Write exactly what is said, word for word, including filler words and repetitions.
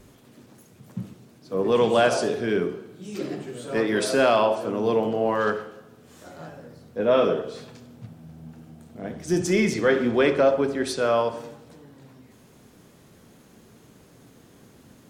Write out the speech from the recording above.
So a little less at who? You. At yourself, and a little more at others. Right? Because it's easy, right? You wake up with yourself.